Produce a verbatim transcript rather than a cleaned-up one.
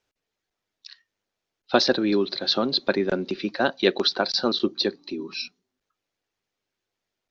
Fa servir ultrasons per identificar i acostar-se als objectius.